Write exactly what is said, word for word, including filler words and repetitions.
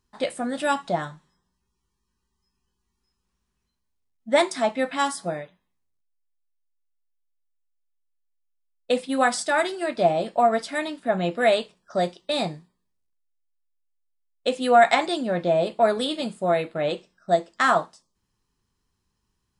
it from the drop-down. Then type your password. If you are starting your day or returning from a break, click In. If you are ending your day or leaving for a break, click Out.